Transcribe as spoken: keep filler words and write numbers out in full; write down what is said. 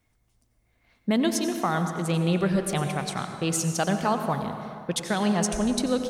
Mendocino Farms is a neighborhood sandwich restaurant based in Southern California, which currently has twenty-two locations